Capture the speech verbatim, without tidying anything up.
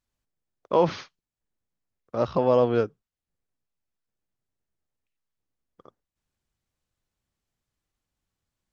اوف. يا خبر ابيض.